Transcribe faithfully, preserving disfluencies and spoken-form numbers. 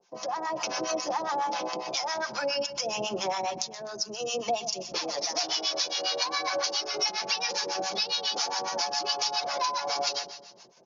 I can't die. Everything that kills me makes me feel alive.